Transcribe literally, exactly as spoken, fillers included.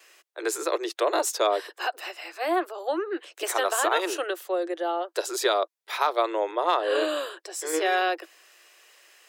Und das ist auch nicht Donnerstag. Warum? Gestern war doch schon eine Folge da. Das ist ja paranormal. Das ist hm. ja...